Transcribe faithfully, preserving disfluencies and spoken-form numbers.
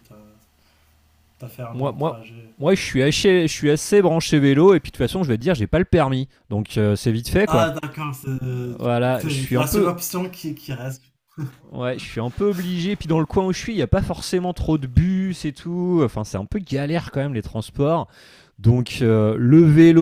t'as fait un moi, moi, moi je suis assez, je suis assez branché vélo et puis de toute façon je vais te dire j'ai pas le permis donc euh, c'est vite fait quoi. Ah d'accord, c'est voilà, je suis un peu option qui, qui reste. Ouais, je suis un peu obligé. Puis dans le coin où je suis, il n'y a pas forcément trop de bus et tout. Enfin, c'est un peu galère quand même les transports. Donc euh, le vélo